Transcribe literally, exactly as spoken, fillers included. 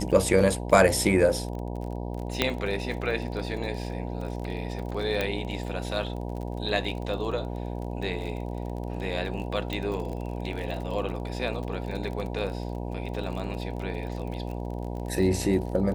situaciones parecidas. Siempre, siempre hay situaciones en las que se puede ahí disfrazar la dictadura de, de algún partido liberador o lo que sea, ¿no? Pero al final de cuentas, bajita la mano siempre es lo mismo. Sí, sí, totalmente